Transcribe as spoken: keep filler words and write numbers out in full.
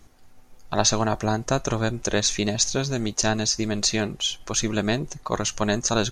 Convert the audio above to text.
A la segona planta trobem tres finestres de mitjanes dimensions, possiblement corresponents a les golfes.